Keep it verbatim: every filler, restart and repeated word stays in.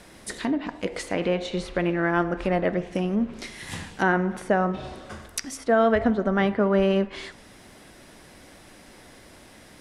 She's kind of excited. She's running around looking at everything. Um, so stove, it comes with a microwave.